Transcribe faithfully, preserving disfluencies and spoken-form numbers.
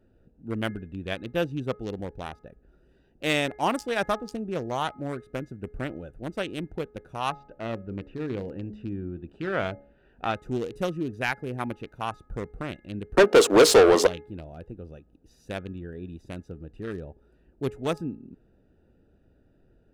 remember to do that. And it does use up a little more plastic. And honestly, I thought this thing would be a lot more expensive to print with. Once I input the cost of the material into the Cura uh, tool, it tells you exactly how much it costs per print. And to print this whistle was like, you know, I think it was like seventy or eighty cents of material, which wasn't